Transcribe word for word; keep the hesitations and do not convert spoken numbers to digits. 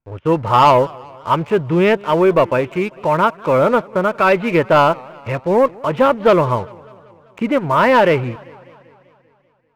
म्हजो भाव आमच्या दुयेंत आवय बापायची कोणाक कळनासतना काळजी घेता हें पळोवन अजाप जालों हांव. कितें माया रे ही.